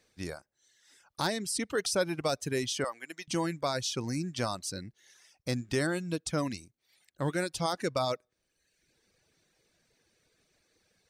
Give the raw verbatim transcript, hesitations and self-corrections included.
Yeah. I am super excited about today's show. I'm going to be joined by Chalene Johnson and Darren Natoni, and we're going to talk about